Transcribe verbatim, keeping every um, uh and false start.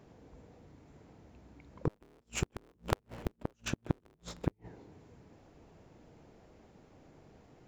четырнадцатый